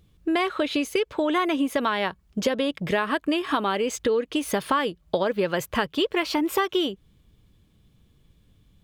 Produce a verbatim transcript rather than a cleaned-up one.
मैं खुशी से फूला नहीं समाया जब एक ग्राहक ने हमारे स्टोर की सफाई और व्यवस्था की प्रशंसा की।